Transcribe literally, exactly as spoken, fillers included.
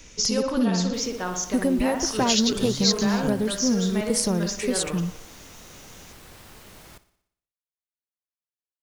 You compared the fragment taken from my brother's wound with the sword of Tristram.